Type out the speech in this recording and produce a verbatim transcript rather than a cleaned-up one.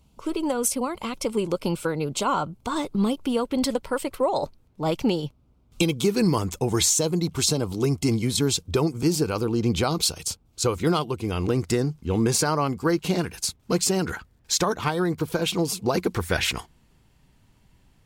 including those who aren't actively looking for a new job, but might be open to the perfect role, like me. In a given month, over seventy percent of LinkedIn users don't visit other leading job sites. So if you're not looking on LinkedIn, you'll miss out on great candidates like Sandra. Start hiring professionals like a professional.